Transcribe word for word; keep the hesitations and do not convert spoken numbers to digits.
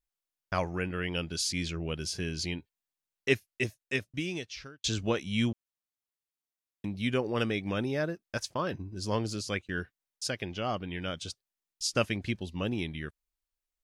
how rendering unto Caesar what is his. You know, if if if being a church is what you and you don't want to make money at it, that's fine, as long as it's like your second job and you're not just stuffing people's money into your.